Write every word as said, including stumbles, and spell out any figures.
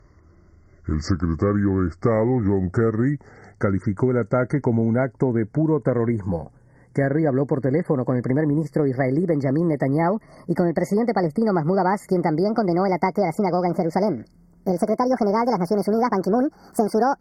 El secretario de Estado, John Kerry, calificó el ataque como un acto de puro terrorismo. Kerry habló por teléfono con el primer ministro israelí Benjamin Netanyahu y con el presidente palestino Mahmoud Abbas, quien también condenó el ataque a la sinagoga en Jerusalén. El secretario general de las Naciones Unidas, Ban Ki-moon, censuró